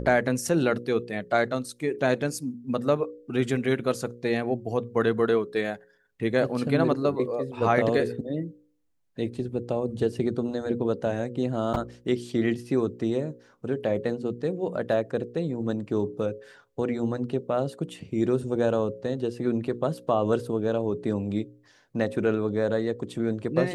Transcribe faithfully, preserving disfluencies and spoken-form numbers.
Titans से लड़ते होते हैं। टाइटन्स के टाइटन्स मतलब रिजनरेट कर सकते हैं, वो बहुत बड़े बड़े होते हैं, ठीक है, अच्छा उनके ना मेरे को एक चीज मतलब हाइट बताओ के। इसमें, एक चीज बताओ, जैसे कि तुमने मेरे को बताया कि हाँ एक शील्ड सी होती है और जो टाइटन्स होते हैं वो अटैक करते हैं ह्यूमन के ऊपर, और ह्यूमन के पास कुछ हीरोज वगैरह होते हैं जैसे कि उनके पास पावर्स वगैरह होती होंगी, नेचुरल वगैरह या कुछ भी उनके नहीं पास